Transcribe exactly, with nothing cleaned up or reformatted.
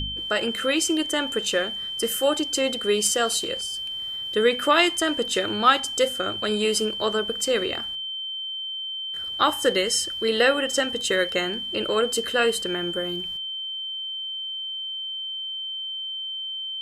by increasing the temperature to forty-two degrees Celsius. The required temperature might differ when using other bacteria. After this, we lower the temperature again in order to close the membrane.